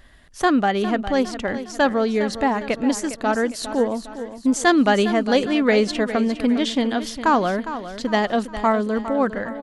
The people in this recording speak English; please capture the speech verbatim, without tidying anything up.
Somebody had placed her several years back at Missus Goddard's school, and somebody had lately raised her from the condition of scholar to that of parlor boarder.